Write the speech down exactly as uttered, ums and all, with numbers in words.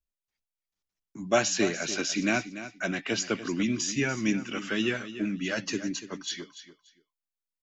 Va ser assassinat en aquesta província mentre feia un viatge d'inspecció.